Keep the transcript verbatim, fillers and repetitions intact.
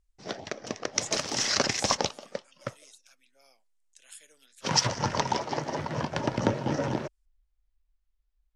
Bilbao, trajeron el cambio.